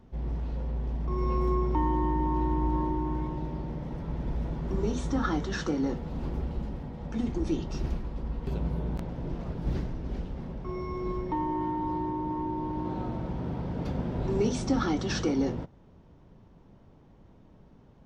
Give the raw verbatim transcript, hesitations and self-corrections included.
Nächste Haltestelle: Blütenweg. Nächste Haltestelle: